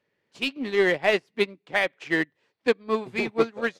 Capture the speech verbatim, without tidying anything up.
Tingler has been captured. The movie will resume.